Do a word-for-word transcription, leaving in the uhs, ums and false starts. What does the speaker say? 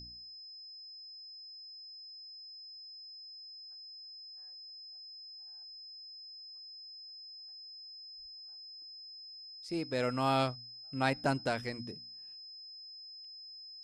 Sí, pero no, no hay tanta gente.